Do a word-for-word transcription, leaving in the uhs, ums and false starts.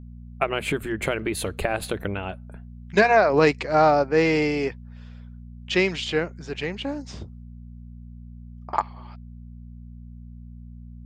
I'm not sure if you're trying to be sarcastic or not. No, no, like, uh, they... James Jones... Is it James Jones? Oh.